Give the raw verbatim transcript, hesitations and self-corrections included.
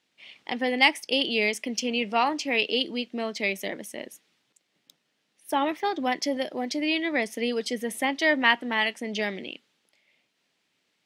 and for the next eight years continued voluntary eight-week military services. Sommerfeld went to, the, went to the university, which is the center of mathematics in Germany.